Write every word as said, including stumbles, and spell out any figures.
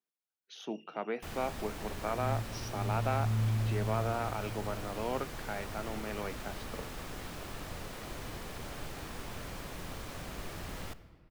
Su cabeza fue cortada, salada y llevada al gobernador Caetano Melo y Castro.